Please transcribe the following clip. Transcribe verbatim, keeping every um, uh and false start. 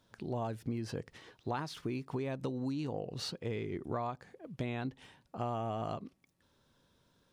live music. Last week, we had the Wheels, a rock band. Uh,